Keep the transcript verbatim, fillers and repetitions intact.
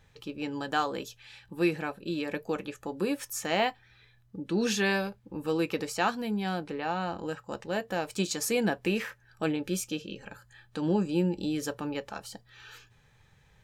Він медалей виграв і рекордів побив. Це дуже велике досягнення для легкоатлета в ті часи на тих Олімпійських іграх. Тому він і запам'ятався.